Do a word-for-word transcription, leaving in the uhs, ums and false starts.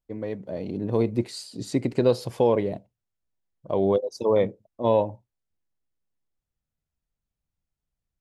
اما يبقى اللي هو يديك س- سكت كده الصفار يعني، او سواد اه.